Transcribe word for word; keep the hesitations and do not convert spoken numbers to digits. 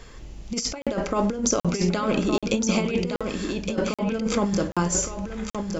Despite the problems of breakdown, he inherited the problem from the past.